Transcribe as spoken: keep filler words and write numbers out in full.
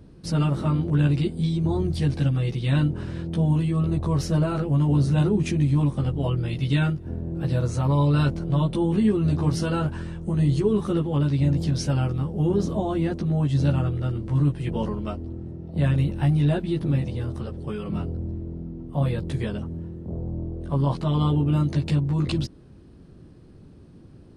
Salar ham ularga iymon keltirmaydigan, to'g'ri yo'lni ko'rsalar, uni o'zlari uchun yo'l qilib olmaydigan, agar zalolat, noto'g'ri yo'lni ko'rsalar, uni yo'l qilib oladigan kimsalarni o'z oyat mo'jizalarimdan burib yuborurman. Ya'ni anglab yetmaydigan qilib qo'yurman. Oyat tugadi. Alloh taolo bu bilan takabbur kimsa